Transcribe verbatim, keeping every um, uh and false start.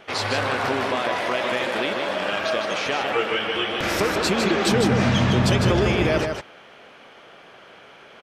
It's better improved by Fred VanVleet. He knocks down the shot. thirteen to two to take the lead after.